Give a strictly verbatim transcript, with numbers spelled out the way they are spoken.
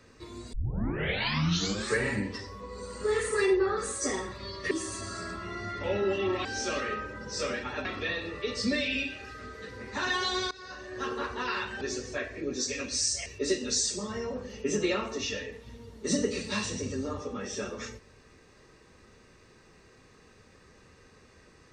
Friend. Where's my master? Please. Oh, all right. Sorry. Sorry. I have then. It's me. This effect, people just get upset. Is it the smile? Is it the aftershave? Is it the capacity to laugh at myself?